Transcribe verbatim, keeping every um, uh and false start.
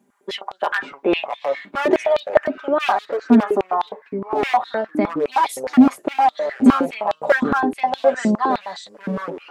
職があって、まあ、私が行った時は、まだその後半戦、イエス・キリストの人生の後半戦の部分が、